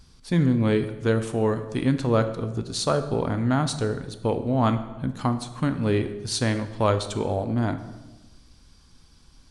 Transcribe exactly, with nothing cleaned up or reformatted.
Seemingly, therefore, the intellect of the disciple and master is but one, and consequently the same applies to all men.